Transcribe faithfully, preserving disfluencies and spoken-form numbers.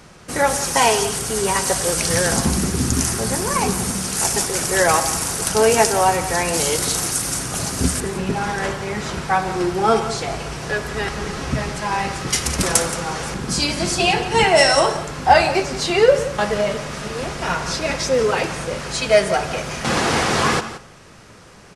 Girl's face. Yeah, that's a good girl. Look at that. That's a good girl. Chloe has a lot of drainage. Nina right there, she probably won't shake. Okay. Go tight. Choose a shampoo. Oh, you get to choose? I did. Yeah. She actually likes it. She does like it.